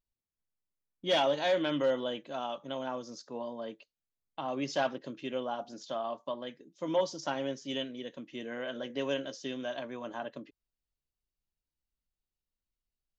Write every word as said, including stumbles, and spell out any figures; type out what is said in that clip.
Yeah, like I remember like uh you know when I was in school like uh we used to have the computer labs and stuff, but like for most assignments you didn't need a computer and like they wouldn't assume that everyone had a computer.